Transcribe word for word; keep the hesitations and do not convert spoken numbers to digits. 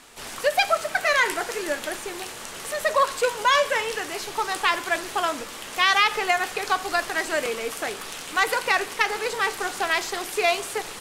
Se você curtiu pra caralho, bota aquele dedo pra cima. Se você curtiu mais ainda, deixa um comentário pra mim falando: caraca, Helena, fiquei com a pulga atrás da orelha. É isso aí. Mas eu quero que cada vez mais profissionais tenham ciência